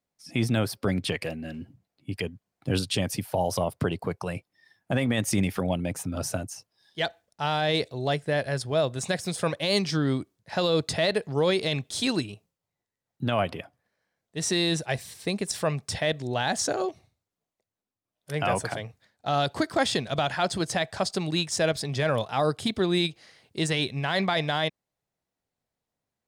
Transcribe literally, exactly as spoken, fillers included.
he's no spring chicken, and he could. There's a chance he falls off pretty quickly. I think Mancini for one makes the most sense. Yep, I like that as well. This next one's from Andrew. Hello, Ted, Roy, and Keely. No idea. This is, I think it's from Ted Lasso. I think that's okay. the thing. Uh, quick question about how to attack custom league setups in general. Our keeper league is a nine by nine